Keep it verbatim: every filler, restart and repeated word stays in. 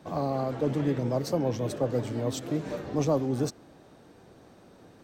A do drugiego marca można składać wnioski, można uzyskać